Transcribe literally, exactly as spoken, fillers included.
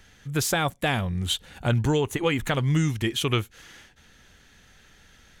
the South Downs and brought it, well, you've kind of moved it sort of